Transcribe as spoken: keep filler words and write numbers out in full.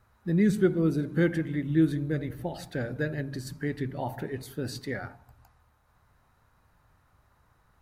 The newspaper was reportedly losing money faster than anticipated after its first year.